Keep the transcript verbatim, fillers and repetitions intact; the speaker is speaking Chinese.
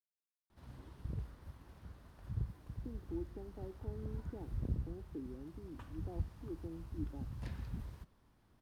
信徒将该观音像从水源地移到寺中祭拜。